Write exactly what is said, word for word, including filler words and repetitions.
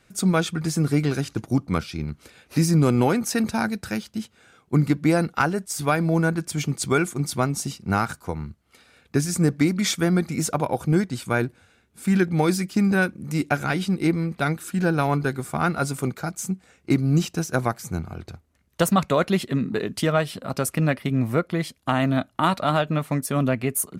zum Beispiel, das sind regelrechte Brutmaschinen. Die sind nur neunzehn Tage trächtig und gebären alle zwei Monate zwischen zwölf und zwanzig Nachkommen. Das ist eine Babyschwemme, die ist aber auch nötig, weil viele Mäusekinder, die erreichen eben dank vieler lauernder Gefahren, also von Katzen, eben nicht das Erwachsenenalter. Das macht deutlich, im Tierreich hat das Kinderkriegen wirklich eine arterhaltende Funktion. Da geht es